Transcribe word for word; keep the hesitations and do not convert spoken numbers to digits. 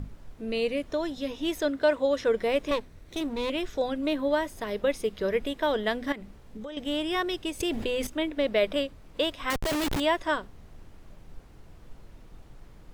मेरे तो यही सुनकर होश उड़ गए थे कि मेरे फोन में हुआ साइबर सिक्योरिटी का उल्लंघन बुल्गारिया में किसी बेसमेंट में बैठे एक हैकर ने किया था।